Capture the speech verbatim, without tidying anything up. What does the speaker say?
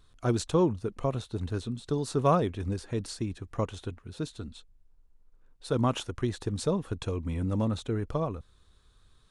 I was told that Protestantism still survived in this head seat of Protestant resistance. So much the priest himself had told me in the monastery parlour.